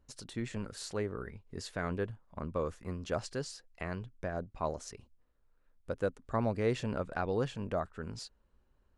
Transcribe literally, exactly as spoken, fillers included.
institution of slavery is founded on both injustice and bad policy, but that the promulgation of abolition doctrines